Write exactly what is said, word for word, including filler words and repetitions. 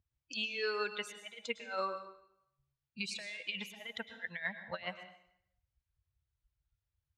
you decided to go, you started, you decided to partner with